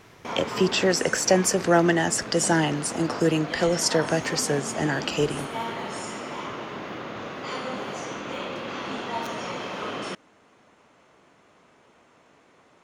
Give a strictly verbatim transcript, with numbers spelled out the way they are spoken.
It features extensive Romanesque designs including pilaster buttresses and arcading.